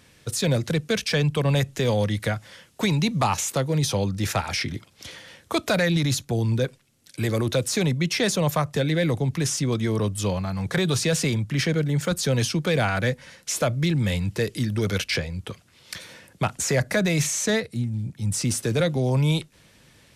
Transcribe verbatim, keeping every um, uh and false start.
L'azione al tre per cento non è teorica, quindi basta con i soldi facili. Cottarelli risponde: le valutazioni B C E sono fatte a livello complessivo di Eurozona. Non credo sia semplice per l'inflazione superare stabilmente il due per cento. Ma se accadesse, insiste Dragoni,